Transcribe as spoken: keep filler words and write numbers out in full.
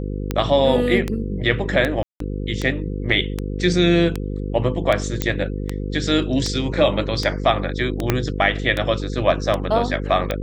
然后因为也不可能，我们以前每就是我们不管时间的，就是无时无刻我们都想放的，就无论是白天的或者是晚上，我们都想放的。